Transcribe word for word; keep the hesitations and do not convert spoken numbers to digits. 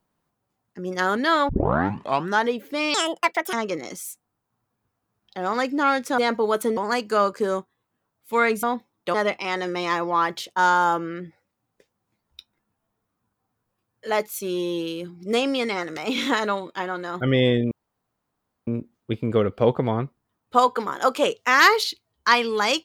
I mean, I don't know. I'm not a fan of protagonists. I don't like Naruto. For example, what's in, I don't like Goku. For example, another anime I watch. Um, let's see. Name me an anime. I don't. I don't know. I mean, we can go to Pokemon. Pokemon. Okay, Ash. I like